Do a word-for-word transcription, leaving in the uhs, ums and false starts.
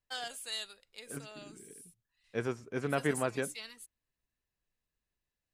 hacer Es, esos, eso es, es una esas afirmación. exhibiciones.